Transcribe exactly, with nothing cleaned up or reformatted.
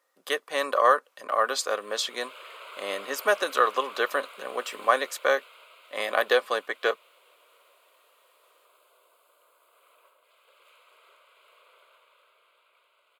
Get Pinned Art, an artist out of Michigan, and his methods are a little different than what you might expect, and I definitely picked up